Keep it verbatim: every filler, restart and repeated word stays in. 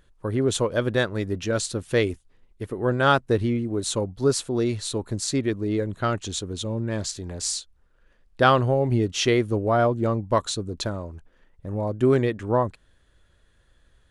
for he was so evidently the just of faith, if it were not that he was so blissfully, so conceitedly unconscious of his own nastiness. Down home he had shaved the wild young bucks of the town, and while doing it drunk,